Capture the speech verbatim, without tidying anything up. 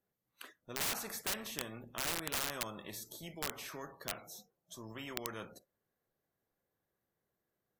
The last extension I rely on is Keyboard Shortcuts to reorder